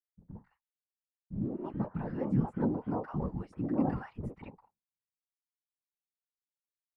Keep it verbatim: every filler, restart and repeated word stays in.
Мимо проходил знакомый колхозник и говорит старику: